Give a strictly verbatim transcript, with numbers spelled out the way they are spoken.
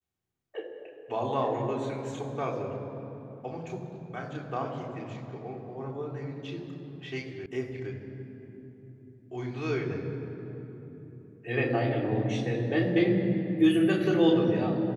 Vallahi oraları sürmesi çok daha zor. Ama çok bence daha keyifli. Çünkü o, o arabaların evin içi şey gibi, ev gibi. Oyunda da öyle. Evet aynen o işte. Ben benim gözümde tır odur ya.